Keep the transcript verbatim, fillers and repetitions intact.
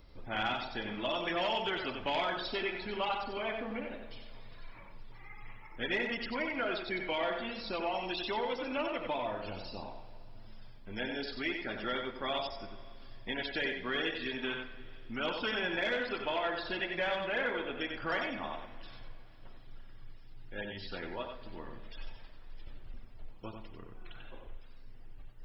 Past, and lo and behold, there's a barge sitting two lots away from it. And in between those two barges, so on the shore, was another barge I saw. And then this week I drove across the interstate bridge into Milton, and there's a barge sitting down there with a big crane on it. And you say, what world? What world?